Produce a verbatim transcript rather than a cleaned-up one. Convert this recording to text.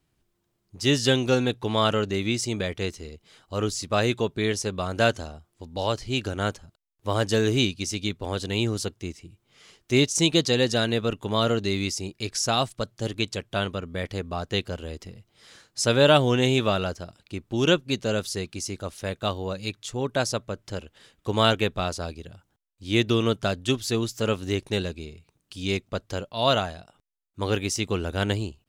जिस जंगल में कुमार और देवी सिंह बैठे थे और उस सिपाही को पेड़ से बांधा था वो बहुत ही घना था। वहां जल्द ही किसी की पहुंच नहीं हो सकती थी। तेज सिंह के चले जाने पर कुमार और देवी सिंह एक साफ पत्थर की चट्टान पर बैठे बातें कर रहे थे। सवेरा होने ही वाला था कि पूरब की तरफ से किसी का फेंका हुआ एक छोटा सा पत्थर कुमार के पास आ गिरा। ये दोनों ताज्जुब से उस तरफ देखने लगे कि एक पत्थर और आया, मगर किसी को लगा नहीं।